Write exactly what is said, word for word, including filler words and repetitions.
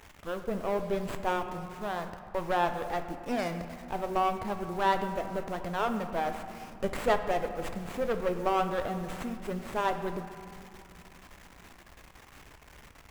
broken old Ben stopped in front, or rather at the end, of a long covered wagon that looked like an omnibus, except that it was considerably longer and the seats inside were,